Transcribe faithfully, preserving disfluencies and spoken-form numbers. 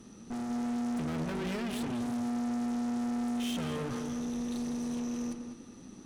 I've never used them. So